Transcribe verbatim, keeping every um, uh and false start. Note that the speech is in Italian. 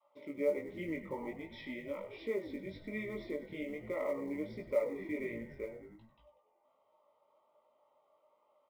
studiare chimica o medicina, scelse di iscriversi a chimica all'Università di Firenze.